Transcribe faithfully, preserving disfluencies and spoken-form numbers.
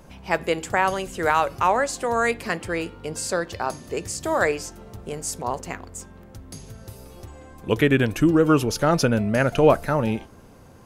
have been traveling throughout our story country in search of big stories in small towns. Located in Two Rivers, Wisconsin and Manitowoc County,